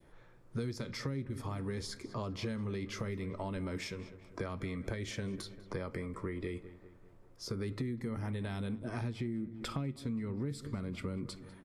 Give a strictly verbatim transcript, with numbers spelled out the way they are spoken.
Those that trade with high risk are generally trading on emotion. They are being patient, they are being greedy. So they do go hand in hand, and as you tighten your risk management,